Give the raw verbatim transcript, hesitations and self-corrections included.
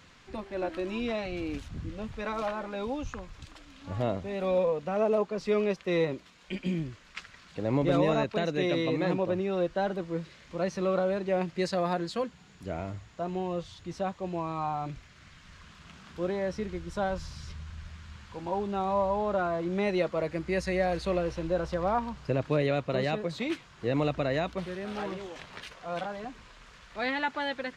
Que la tenía y, y no esperaba darle uso. Ajá. Pero dada la ocasión este que le hemos venido ahora, de tarde pues, de campamento. Hemos venido de tarde, pues por ahí se logra ver, ya empieza a bajar el sol. Ya. Estamos quizás como a, podría decir que quizás como a una hora y media para que empiece ya el sol a descender hacia abajo. ¿Se la puede llevar para Entonces, allá pues? Sí. Llevémosla para allá pues. Queremos agarrar ya. Oye, se la puede prestar.